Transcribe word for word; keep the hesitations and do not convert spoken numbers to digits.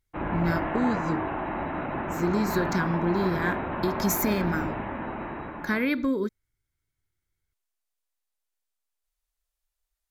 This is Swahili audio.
na udhu zilizotangulia ikisema, karibu